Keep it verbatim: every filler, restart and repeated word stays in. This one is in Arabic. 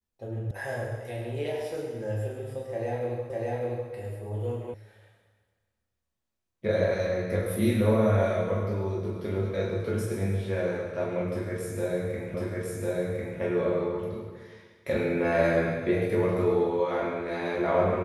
طب يعني ايه احسن فيلم اتفرجت عليه عجبك في موضوع البوليس؟ ك- كان في اللي هو برضو دكتور دكتور سترينج بتاع المالتيفيرس ده كان حلو قوي برضو. كان آه، بيحكي برضو عن العوالم